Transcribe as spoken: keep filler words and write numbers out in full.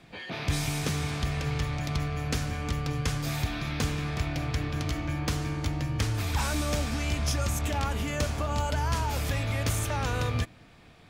I know we just got here, but I think it's time.